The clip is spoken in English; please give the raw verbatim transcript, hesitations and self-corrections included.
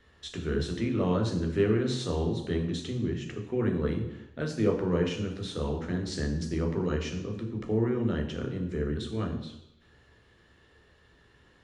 This diversity lies in the various souls being distinguished accordingly as the operation of the soul transcends the operation of the corporeal nature in various ways.